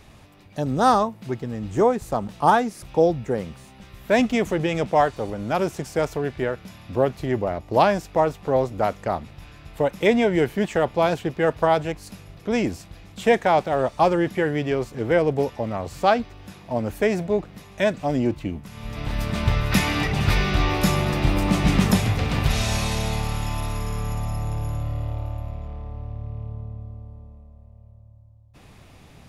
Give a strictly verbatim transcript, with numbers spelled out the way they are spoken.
And now we can enjoy some ice-cold drinks. Thank you for being a part of another successful repair brought to you by Appliance Parts Pros dot com. For any of your future appliance repair projects, please check out our other repair videos available on our site, on Facebook, and on YouTube.